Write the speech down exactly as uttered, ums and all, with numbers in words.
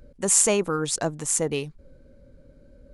the savers of the city.